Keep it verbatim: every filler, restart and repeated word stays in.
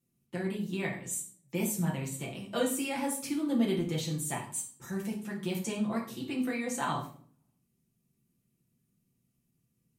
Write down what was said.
thirty years. This Mother's Day, Osea has two limited edition sets, perfect for gifting or keeping for yourself.